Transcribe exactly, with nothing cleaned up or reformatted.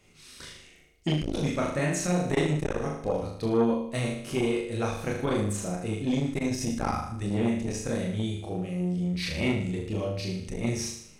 Il punto di partenza dell'intero rapporto è che la frequenza e l'intensità degli eventi estremi, come gli incendi, le piogge intense,